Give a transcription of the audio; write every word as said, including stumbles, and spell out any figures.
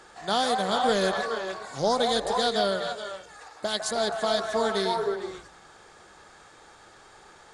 nine hundred, holding it together, backside five forty.